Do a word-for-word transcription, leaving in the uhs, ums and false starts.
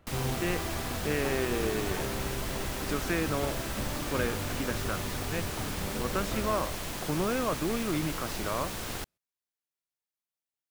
で、えー、女性のこれ吹き出しなんですよね。私がこの絵はどういう意味かしら